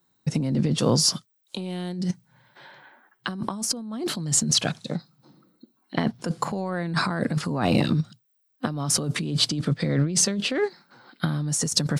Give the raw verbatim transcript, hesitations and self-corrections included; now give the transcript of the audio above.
birthing individuals. And I'm also a mindfulness instructor at the core and heart of who I am. I'm also a P H D prepared researcher, um, assistant professor.